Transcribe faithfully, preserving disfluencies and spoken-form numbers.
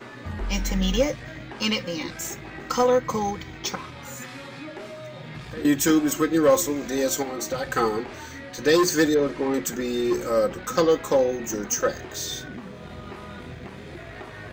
Intermediate, and Advanced color code tracks. YouTube is Whitney Russell, D S horns dot com. Today's video is going to be uh, to color code your tracks.